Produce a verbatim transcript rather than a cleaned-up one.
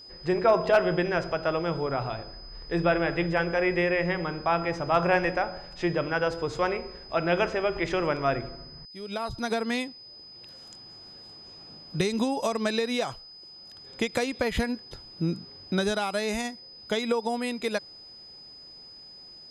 जिनका उपचार विभिन्न अस्पतालों में हो रहा है। इस बारे में अधिक जानकारी दे रहे हैं मनपा के सभागृह नेता श्री जमुनादास पुस्वानी और नगर सेवक किशोर वनवारी। उल्लासनगर में डेंगू और मलेरिया के कई पेशेंट नज़र आ रहे हैं, कई लोगों में इनके